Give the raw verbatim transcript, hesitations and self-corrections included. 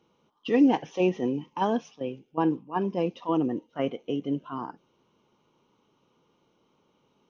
During that season, Ellerslie won one day tournament played at Eden Park.